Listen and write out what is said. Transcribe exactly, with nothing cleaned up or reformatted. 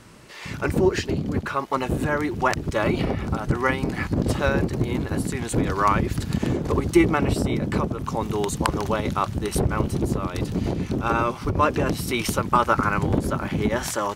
Unfortunately, we've come on a very wet day. Uh, the rain turned in as soon as we arrived, but we did manage to see a couple of condors on the way up this mountainside. Uh, we might be able to see some other animals that are here, so I'll